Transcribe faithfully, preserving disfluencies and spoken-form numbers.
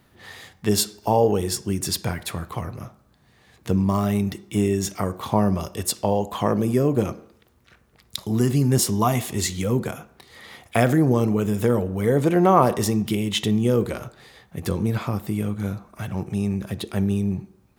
This always leads us back to our karma. The mind is our karma. It's all karma yoga. Living this life is yoga. Everyone, whether they're aware of it or not, is engaged in yoga. I don't mean hatha yoga. I don't mean, I, I mean